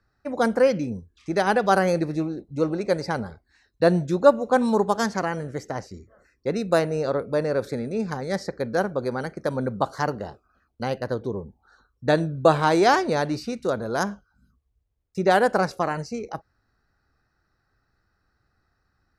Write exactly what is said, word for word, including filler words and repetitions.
Ini bukan trading, tidak ada barang yang dijual belikan di sana, dan juga bukan merupakan sarana investasi. Jadi binary, binary option ini hanya sekedar bagaimana kita menebak harga naik atau turun. Dan bahayanya di situ adalah tidak ada transparansi